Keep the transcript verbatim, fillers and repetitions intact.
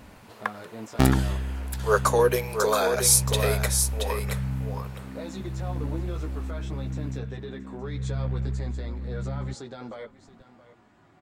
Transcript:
uh, inside and out. Recording glass, Recording glass. take, take one. As you can tell, the windows are professionally tinted. They did a great job with the tinting. It was obviously done by